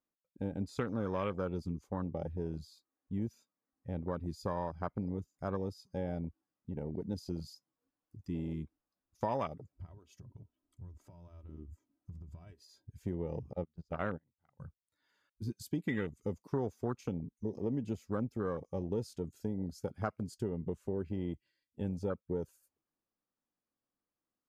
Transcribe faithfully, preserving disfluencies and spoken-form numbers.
And, and certainly a lot of that is informed by his youth and what he saw happen with Attalus, and, you know, witnesses the fallout of power struggle, or the fallout of, of the vice, if you will, of desiring power. Speaking of, of cruel fortune, let me just run through a, a list of things that happens to him before he ends up with